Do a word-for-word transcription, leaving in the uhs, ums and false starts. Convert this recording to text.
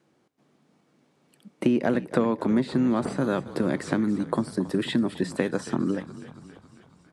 The Electoral Commission was set up to examine the constitution of the State Assembly.